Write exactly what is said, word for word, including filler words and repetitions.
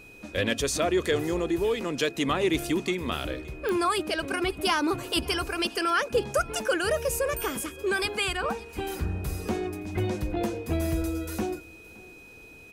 È necessario che ognuno di voi non getti mai rifiuti in mare. Noi te lo promettiamo e te lo promettono anche tutti coloro che sono a casa, non è vero?